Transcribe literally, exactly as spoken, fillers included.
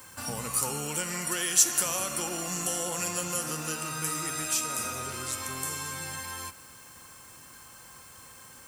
On a cold and gray Chicago morning, another little baby child was born.